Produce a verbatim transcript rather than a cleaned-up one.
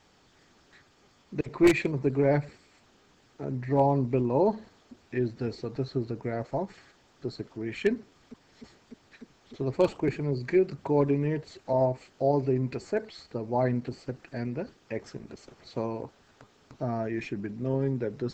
The equation of the graph uh, drawn below is this. So this is the graph of this equation. So the first question is, give the coordinates of all the intercepts, the y-intercept and the x-intercept. So uh, you should be knowing that this